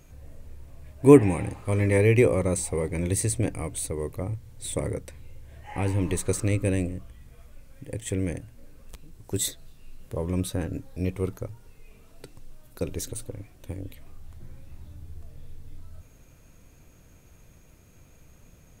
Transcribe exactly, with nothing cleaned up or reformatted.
Good morning. All India radio और आज सबक एनालिसिस में आप सबका स्वागत है। आज हम डिस्कस नहीं करेंगे, एक्चुअल में कुछ प्रॉब्लम्स हैं नेटवर्क का, तो कल डिस्कस करेंगे। Thank you.